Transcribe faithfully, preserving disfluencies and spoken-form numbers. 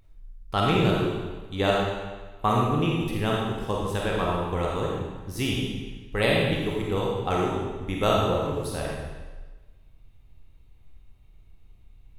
তামিলনাডুত ইয়াক পাঙ্গুনি উথিৰাম উৎসৱ হিচাপে পালন কৰা হয়, যি প্ৰেম বিকশিত আৰু বিবাহ হোৱাটো সূচায়।